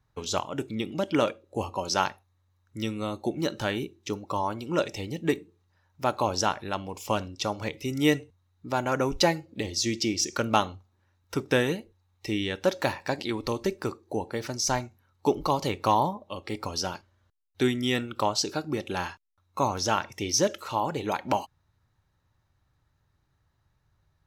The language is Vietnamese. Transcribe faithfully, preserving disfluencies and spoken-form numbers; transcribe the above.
hiểu rõ được những bất lợi của cỏ dại, nhưng cũng nhận thấy chúng có những lợi thế nhất định, và cỏ dại là một phần trong hệ thiên nhiên và nó đấu tranh để duy trì sự cân bằng. Thực tế thì tất cả các yếu tố tích cực của cây phân xanh cũng có thể có ở cây cỏ dại. Tuy nhiên có sự khác biệt là cỏ dại thì rất khó để loại bỏ.